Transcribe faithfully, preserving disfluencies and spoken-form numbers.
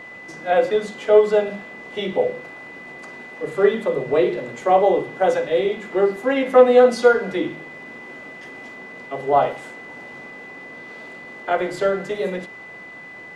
as his chosen people. We're freed from the weight and the trouble of the present age. We're freed from the uncertainty of life. Having certainty in the